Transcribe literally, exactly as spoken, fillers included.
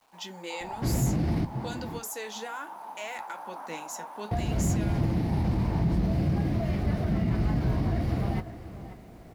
de menos quando você já é a potência. Potência